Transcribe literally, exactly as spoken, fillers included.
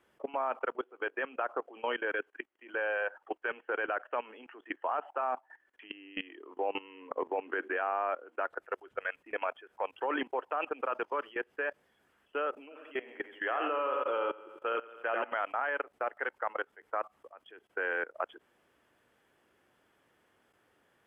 Acum trebuie să vedem dacă cu noile restricțiile putem să relaxăm inclusiv asta și vom, vom vedea dacă trebuie să menținem acest control. Important, într-adevăr, este să nu fie îngrijuială, să dea lumea în aer, dar cred că am respectat aceste aceste